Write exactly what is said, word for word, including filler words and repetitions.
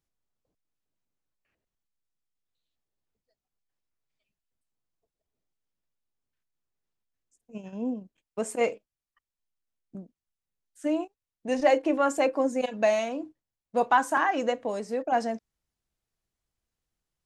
Sim. Você, sim, do jeito que você cozinha bem, vou passar aí depois, viu, para gente